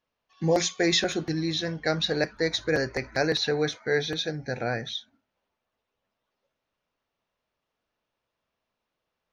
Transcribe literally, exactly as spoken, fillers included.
Molts peixos utilitzen camps elèctrics per a detectar les seves preses enterrades.